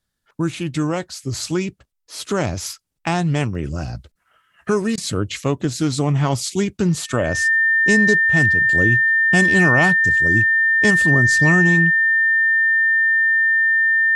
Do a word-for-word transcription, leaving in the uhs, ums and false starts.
where she directs the Sleep, Stress, and Memory Lab. Her research focuses on how sleep and stress independently and interactively influence learning,